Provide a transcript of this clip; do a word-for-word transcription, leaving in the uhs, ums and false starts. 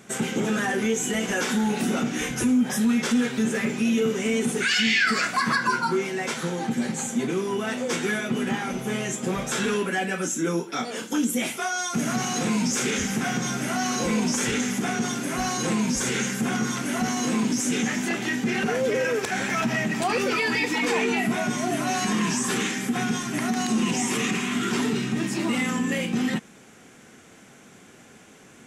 In my wrist like a cooper. Two toy curtains, I give your ass a cheaper. Brain like cold cuts. You know what? The girl go down fast, come up slow, but I never slow up. What is that? What you say? What you say? What you say? What you say? I said you feel like you're going to do this again. What you say? What you say? They don't make